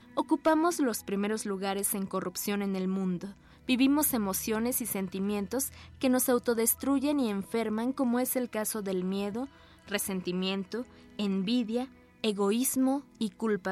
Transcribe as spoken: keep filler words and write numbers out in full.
Ocupamos los primeros lugares en corrupción en el mundo. Vivimos emociones y sentimientos que nos autodestruyen y enferman, como es el caso del miedo, resentimiento, envidia, egoísmo y culpa.